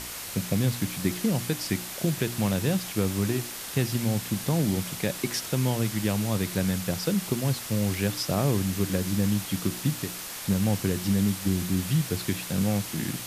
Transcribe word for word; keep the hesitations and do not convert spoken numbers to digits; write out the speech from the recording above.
Je comprends bien ce que tu décris. En fait, c'est complètement l'inverse. Tu vas voler quasiment tout le temps ou en tout cas extrêmement régulièrement avec la même personne. Comment est-ce qu'on gère ça au niveau de la dynamique du cockpit et finalement un peu la dynamique de, de vie parce que finalement tu